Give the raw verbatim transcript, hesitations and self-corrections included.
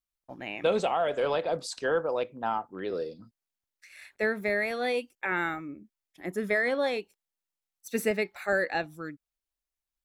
name. Those are. They're like obscure, but like not really. They're very like, um, it's a very like specific part of